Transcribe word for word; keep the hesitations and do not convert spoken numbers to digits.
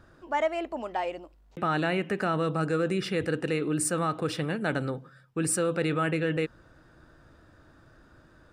വരവേൽപ്പുമുണ്ടായിരുന്നു. പാലായത്തുകാവ് ഭഗവതി ക്ഷേത്രത്തിലെ ഉത്സവാഘോഷങ്ങൾ നടന്നു. ഉത്സവ പരിപാടികളുടെ